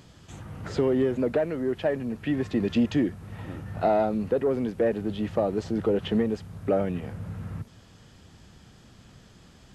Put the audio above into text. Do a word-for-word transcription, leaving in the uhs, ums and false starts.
So yes, no, gun we were trained in previously in the G two. Um, that wasn't as bad as the G five. This has got a tremendous blow on you.